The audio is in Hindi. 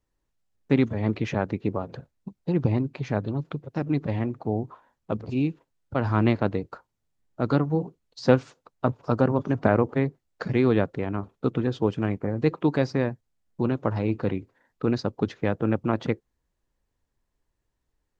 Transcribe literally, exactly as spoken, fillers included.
तेरी बहन की शादी की बात है। तेरी बहन की शादी में तू पता है अपनी बहन को अभी पढ़ाने का देख। अगर वो सिर्फ अब अगर वो अपने पैरों पे खड़ी हो जाती है ना तो तुझे सोचना नहीं पड़ेगा। देख तू कैसे है, तूने पढ़ाई करी, तूने सब कुछ किया, तूने अपना अच्छे